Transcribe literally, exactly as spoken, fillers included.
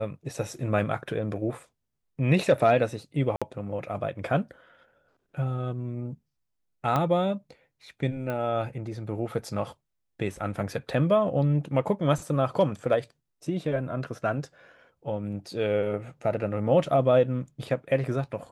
ähm, ist das in meinem aktuellen Beruf nicht der Fall, dass ich überhaupt remote arbeiten kann. Ähm, aber ich bin äh, in diesem Beruf jetzt noch bis Anfang September und mal gucken, was danach kommt. Vielleicht ziehe ich ja in ein anderes Land und äh, werde dann remote arbeiten. Ich habe ehrlich gesagt noch